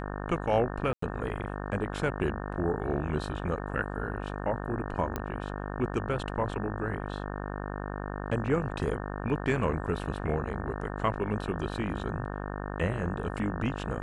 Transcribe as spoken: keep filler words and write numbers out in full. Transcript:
took all pleasantly and accepted poor old Missus Nutcracker's awkward apologies with the best possible grace. And young Tip looked in on Christmas morning with the compliments of the season and a few beech nuts.